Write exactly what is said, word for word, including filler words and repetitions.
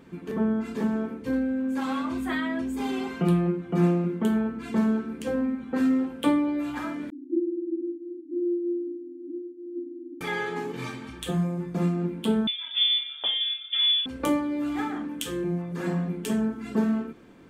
สองสามสี่